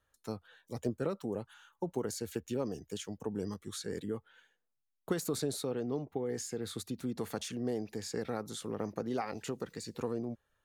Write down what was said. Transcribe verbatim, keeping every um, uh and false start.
la temperatura oppure se effettivamente c'è un problema più serio. Questo sensore non può essere sostituito facilmente se il razzo è sulla rampa di lancio perché si trova in un